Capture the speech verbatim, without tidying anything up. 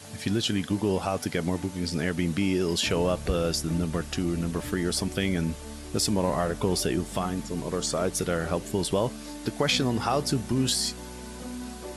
If you literally Google how to get more bookings on Airbnb, it'll show up as the number two or number three or something, and there's some other articles that you'll find on other sites that are helpful as well. The question on how to boost